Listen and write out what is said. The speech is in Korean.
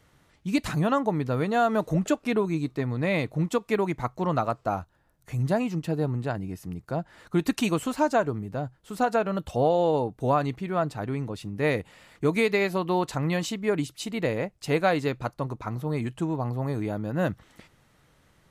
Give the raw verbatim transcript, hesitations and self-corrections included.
이게 당연한 겁니다. 왜냐하면 공적 기록이기 때문에 공적 기록이 밖으로 나갔다. 굉장히 중차대한 문제 아니겠습니까? 그리고 특히 이거 수사자료입니다. 수사자료는 더 보완이 필요한 자료인 것인데 여기에 대해서도 작년 십이월 이십칠일에 제가 이제 봤던 그 방송의 유튜브 방송에 의하면은